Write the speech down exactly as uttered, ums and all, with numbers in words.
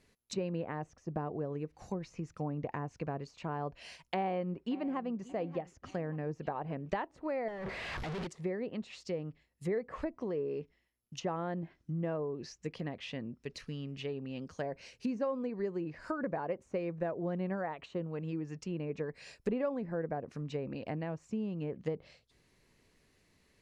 Jamie asks about Willie. Of course he's going to ask about his child. And even and having to say, yes, Claire knows about him. That's where I think it's very interesting. Very quickly, John knows the connection between Jamie and Claire. He's only really heard about it, save that one interaction when he was a teenager. But he'd only heard about it from Jamie. And now seeing it that